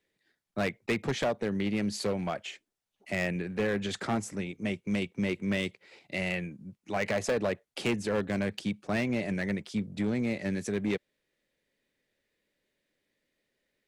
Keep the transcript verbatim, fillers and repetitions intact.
Like they push out their mediums so much, and they're just constantly make, make, make, make. And like I said, like kids are gonna keep playing it, and they're gonna keep doing it, and it's gonna be a